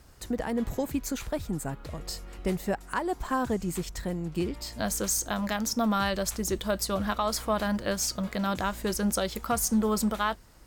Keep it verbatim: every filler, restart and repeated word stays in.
mit einem Profi zu sprechen, sagt Ott. Denn für alle Paare, die sich trennen, gilt: Es ist ähm, ganz normal, dass die Situation herausfordernd ist und genau dafür sind solche kostenlosen Beratungen.